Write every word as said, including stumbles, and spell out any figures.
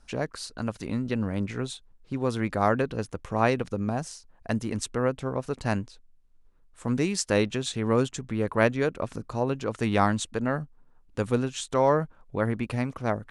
Jacks and of the Indian Rangers, he was regarded as the pride of the mess and the inspirator of the tent. From these stages he rose to be a graduate of the College of the Yarn Spinner, the village store where he became clerk.